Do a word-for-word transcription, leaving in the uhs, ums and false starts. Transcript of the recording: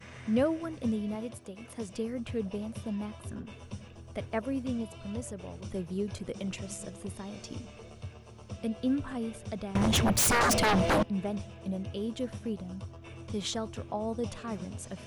No one in the United States has dared to advance the maxim that everything is permissible with a view to the interests of society. An impious adage which seems to have been invented in an age of freedom to shelter all the tyrants of